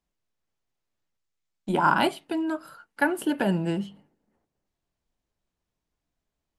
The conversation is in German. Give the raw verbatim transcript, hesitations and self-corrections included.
Ja, ich bin noch ganz lebendig.